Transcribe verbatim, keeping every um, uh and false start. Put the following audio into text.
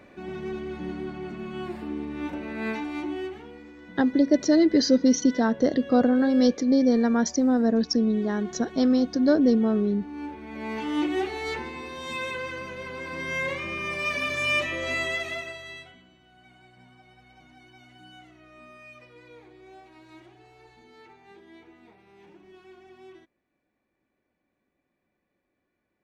Applicazioni più sofisticate ricorrono ai metodi della massima verosimiglianza e metodo dei Morin.